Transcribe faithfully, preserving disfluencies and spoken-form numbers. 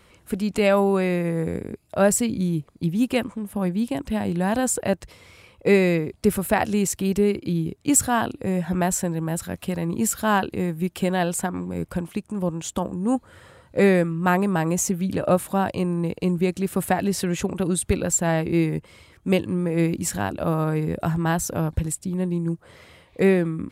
Fordi det er jo øh, også i, i weekenden, for i weekend her i lørdags, at øh, det forfærdelige skete i Israel. Øh, Hamas sendte en masse raketter ind i Israel. Øh, vi kender alle sammen øh, konflikten, hvor den står nu. Øh, mange, mange civile ofre. En, en virkelig forfærdelig situation, der udspiller sig øh, mellem øh, Israel og, øh, og Hamas og Palæstina lige nu. Øh,